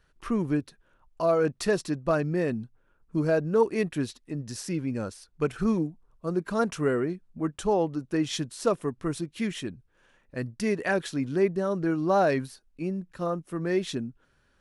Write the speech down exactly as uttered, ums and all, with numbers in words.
prove it are attested by men who had no interest in deceiving us, but who, on the contrary, were told that they should suffer persecution, and did actually lay down their lives in confirmation